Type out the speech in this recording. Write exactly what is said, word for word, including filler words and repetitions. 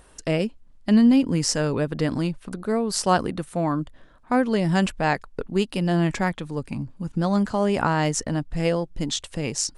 A, and innately so, evidently, for the girl was slightly deformed, hardly a hunchback, but weak and unattractive looking, with melancholy eyes and a pale, pinched face.